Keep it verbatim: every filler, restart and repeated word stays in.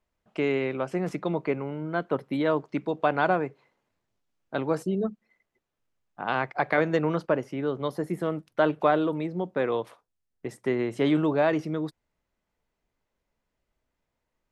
que lo hacen así como que en una tortilla o tipo pan árabe, algo así, ¿no? A- acá venden unos parecidos, no sé si son tal cual lo mismo, pero este, si hay un lugar y sí me gusta.